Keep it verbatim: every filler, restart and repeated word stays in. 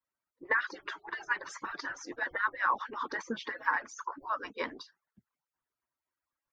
Nach dem Tode seines Vaters übernahm er auch noch dessen Stelle als Kurregent.